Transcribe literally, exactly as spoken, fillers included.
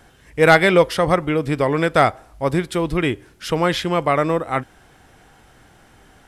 এর আগে লোকসভার বিরোধী দলনেতা অধীর চৌধুরী সময়সীমা বাড়ানোর